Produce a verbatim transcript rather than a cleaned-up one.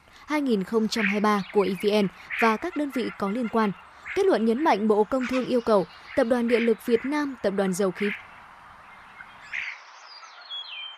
hai nghìn không trăm hai mươi ba của e vê en và các đơn vị có liên quan. Kết luận nhấn mạnh Bộ Công Thương yêu cầu Tập đoàn Điện lực Việt Nam, Tập đoàn Dầu khí